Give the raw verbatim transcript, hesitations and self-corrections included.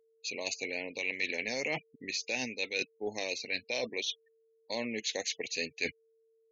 sel aastal jäänud alla miljoni euro, mis tähendab, et puhas rentaablus on üks kaks protsenti.